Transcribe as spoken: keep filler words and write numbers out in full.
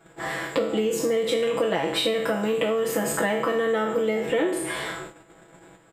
तो प्लीज़ मेरे चैनल को लाइक शेयर कमेंट और सब्सक्राइब करना ना भूलें फ्रेंड्स।